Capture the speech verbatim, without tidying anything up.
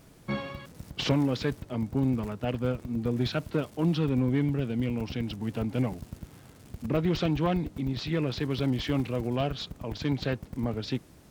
Són les set en punt de la tarda del dissabte onze de novembre de mil nou-cents vuitanta-nou. Ràdio Sant Joan inicia les seves emissions regulars al cent set megacicle